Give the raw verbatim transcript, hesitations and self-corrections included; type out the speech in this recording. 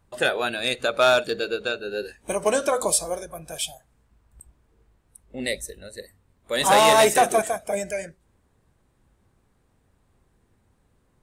Mostrar, bueno, esta parte, ta, ta, ta, ta, ta. Pero poné otra cosa, a ver de pantalla. Un Excel, no sé. Ponés ah, ahí el ahí Excel. Ahí está, está, está, está bien, está bien.